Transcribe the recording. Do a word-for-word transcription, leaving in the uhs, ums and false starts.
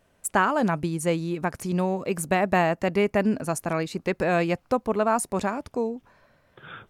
stále nabízejí vakcínu X B B, tedy ten zastaralejší typ. Je to podle vás v pořádku?